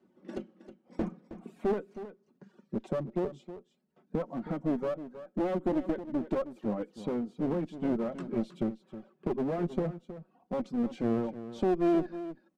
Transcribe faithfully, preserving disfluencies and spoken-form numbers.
flip the templates. Yep, I'm happy with that. Now I've got to get the depth right. So the way to do that is to put the writer onto the material. So the